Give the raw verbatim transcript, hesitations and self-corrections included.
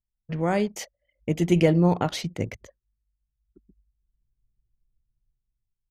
Wright était également architecte.